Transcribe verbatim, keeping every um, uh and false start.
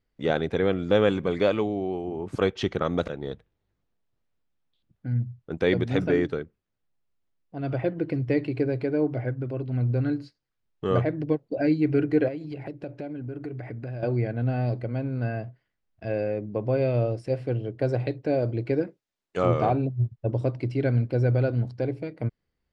يعني تقريبا دايما اللي بلجأ له فرايد تشيكن عامة يعني. مم. انت ايه طب بتحب ايه مثلا، طيب؟ انا بحب كنتاكي كده كده، وبحب برضو ماكدونالدز. اه. بحب برضو اي برجر، اي حته بتعمل برجر بحبها قوي يعني. انا كمان آه، آه، بابايا سافر كذا حته قبل كده، اه. اه. وتعلم طبخات كتيره من كذا بلد مختلفه.